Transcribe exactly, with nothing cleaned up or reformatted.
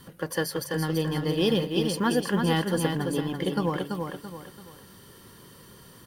Процесс установления доверия и весьма затрудняют возобновление переговоров.